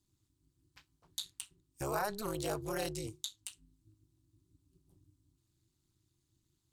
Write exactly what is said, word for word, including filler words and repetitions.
Ẹ̀wà dùn jẹ búrẹ́dì.